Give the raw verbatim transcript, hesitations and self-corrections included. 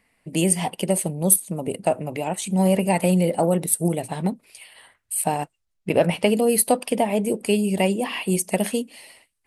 بيزهق كده في النص، ما بيقدر ما بيعرفش ان هو يرجع تاني للاول بسهوله، فاهمه؟ فبيبقى محتاج ان هو يستوب كده عادي، اوكي، يريح يسترخي.